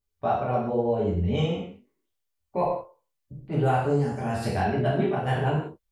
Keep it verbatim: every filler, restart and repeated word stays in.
Pak Prabowo ini kok pidatonya keras sekali tapi padahal